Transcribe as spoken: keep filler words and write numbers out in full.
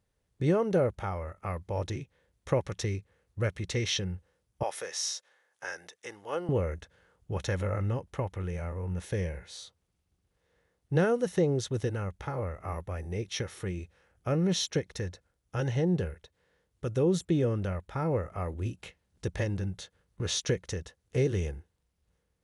Beyond our power, our body, property, reputation, office, and, in one word, whatever are not properly our own affairs. Now the things within our power are by nature free, unrestricted, unhindered, but those beyond our power are weak, dependent, restricted, alien.